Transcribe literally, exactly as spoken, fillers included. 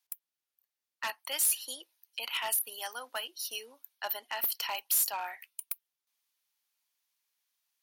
At this heat, it has the yellow-white hue of an F-type star.